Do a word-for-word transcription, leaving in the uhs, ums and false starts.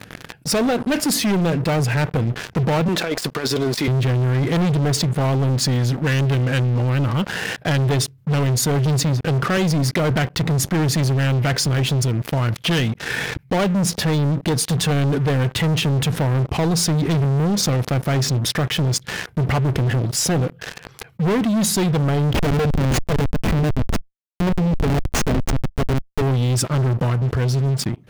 So let, let's assume that does happen. The Biden takes the presidency in January, any domestic violence is random and minor, and there's no insurgencies, and crazies go back to conspiracies around vaccinations and five G. Biden's team gets to turn their attention to foreign policy, even more so if they face an obstructionist Republican-held Senate. Where do you see the main challenges of the four years under a Biden presidency?